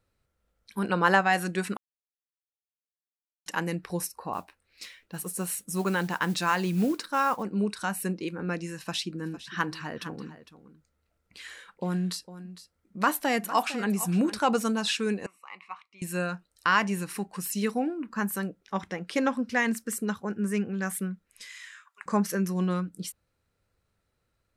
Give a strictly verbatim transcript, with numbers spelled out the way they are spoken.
Und normalerweise dürfen auch an den Brustkorb. Das ist das sogenannte Anjali Mudra und Mudras sind eben immer diese verschiedenen, verschiedenen Handhaltungen. Handhaltungen. Und, und was da jetzt was auch schon an diesem Mudra besonders schön ist, ist einfach diese, A, diese Fokussierung. Du kannst dann auch dein Kinn noch ein kleines bisschen nach unten sinken lassen und kommst in so eine, ich